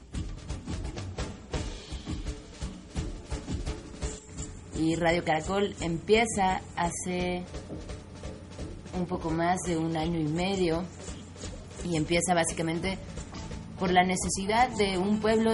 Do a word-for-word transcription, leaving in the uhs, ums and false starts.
Y Radio Caracol empieza hace un poco más de un año y medio y empieza básicamente por la necesidad de un pueblo